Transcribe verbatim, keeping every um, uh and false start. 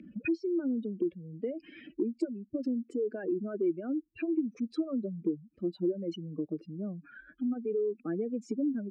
팔십만 원 정도 되는데 일 점 이 퍼센트가 인하되면 평균 구천 원 정도 더 저렴해지는 거거든요. 한마디로 만약에 지금 당